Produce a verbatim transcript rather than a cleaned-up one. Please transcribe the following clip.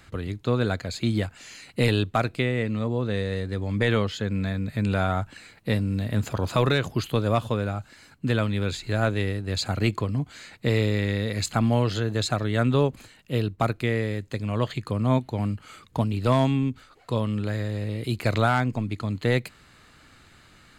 proyecto de La Casilla, el parque nuevo de, de bomberos en, en, en, la, en, en Zorrozaurre, justo debajo de la, de la Universidad de, de Sarrico, ¿no? Eh, estamos desarrollando el parque tecnológico, ¿no? Con, con IDOM, con eh, Ikerlan, con Bicontec.